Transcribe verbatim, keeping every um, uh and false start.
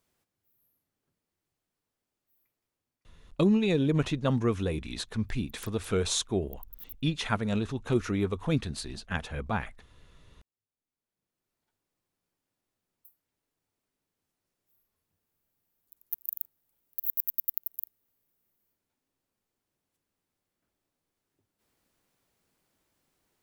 Only a limited number of ladies compete for the first score, each having a little coterie of acquaintances at her back.